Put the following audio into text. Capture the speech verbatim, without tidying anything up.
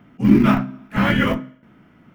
女가요